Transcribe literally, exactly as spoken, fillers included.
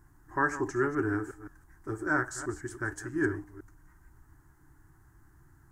partial derivative of x with respect to u.